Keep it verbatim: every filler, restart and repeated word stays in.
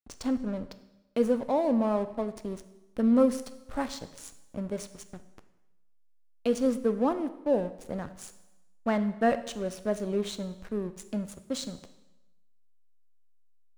Temperament is of all moral qualities the most precious in this respect. It is the one force in us when virtuous resolution proves insufficient.